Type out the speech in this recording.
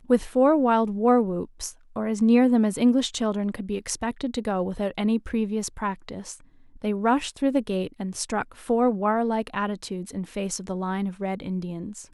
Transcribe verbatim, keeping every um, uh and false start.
With four wild war whoops, or as near them as English children could be expected to go without any previous practice, they rushed through the gate and struck four warlike attitudes in face of the line of Red Indians.